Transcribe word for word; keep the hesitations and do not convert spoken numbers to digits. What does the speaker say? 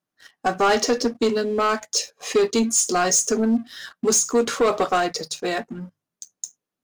erweiterte Binnenmarkt für Dienstleistungen muss gut vorbereitet werden.